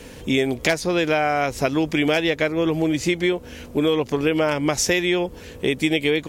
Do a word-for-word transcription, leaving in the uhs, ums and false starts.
Y en caso de la salud primaria a cargo de los municipios, uno de los problemas más serios eh, tiene que ver con